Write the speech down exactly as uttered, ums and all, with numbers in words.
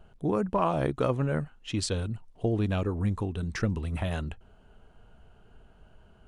"Good-bye, Governor," she said, holding out a wrinkled and trembling hand.